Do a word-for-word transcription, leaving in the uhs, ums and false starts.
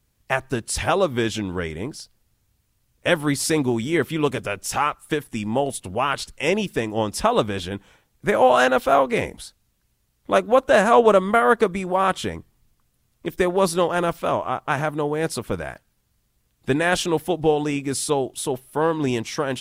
at the television ratings every single year. If you look at the top fifty most watched anything on television, they're all N F L games. Like, what the hell would America be watching if there was no N F L? I, I have no answer for that. The National Football League is so so firmly entrenched